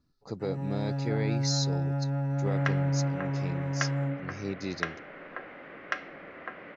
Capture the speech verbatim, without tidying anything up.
But Mercury sold dragons and kings, and he didn't.